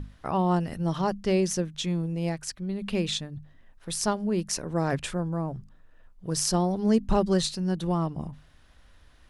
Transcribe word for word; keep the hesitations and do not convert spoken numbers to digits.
On in the hot days of June, the excommunication, for some weeks arrived from Rome, was solemnly published in the Duomo.